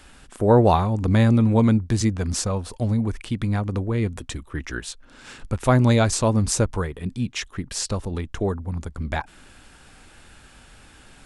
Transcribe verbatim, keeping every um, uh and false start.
For a while, the man and woman busied themselves only with keeping out of the way of the two creatures, but finally I saw them separate and each creep stealthily toward one of the combatants.